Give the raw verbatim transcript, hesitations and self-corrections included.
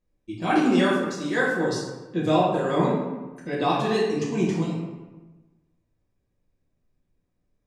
Not even the Air Force. The Air Force developed their own and adopted it in twenty twenty.